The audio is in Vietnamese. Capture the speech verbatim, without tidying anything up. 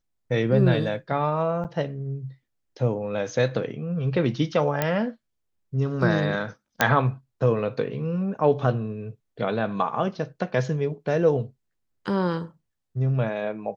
Thì bên này Ừ. là có thêm, thường là sẽ tuyển những cái vị trí châu Á, nhưng mà Ừ. à không, thường là tuyển open, gọi là mở cho tất cả sinh viên quốc tế luôn. À. Nhưng mà một